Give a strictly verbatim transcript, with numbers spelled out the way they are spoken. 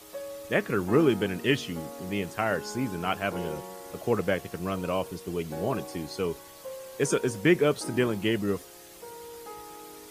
that could have really been an issue in the entire season, not having a, a quarterback that could run that offense the way you wanted to. So it's a, it's big ups to Dillon Gabriel